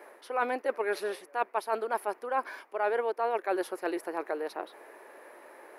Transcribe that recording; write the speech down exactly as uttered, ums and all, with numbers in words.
solamente porque se les está pasando una factura por haber votado alcaldes socialistas y alcaldesas.